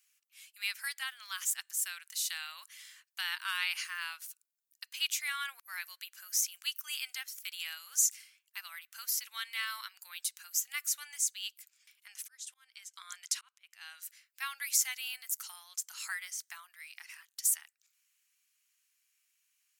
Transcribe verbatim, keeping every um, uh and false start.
You may have heard that in the last episode of the show, but I have a Patreon where I will be posting weekly in-depth videos. I've already posted one now. I'm going to post the next one this week. And the first one is on the topic of boundary setting. It's called The Hardest Boundary I've Had to Set.